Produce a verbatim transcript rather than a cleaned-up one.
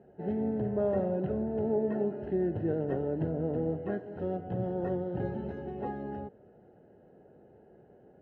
मालूम के जाना है कहाँ।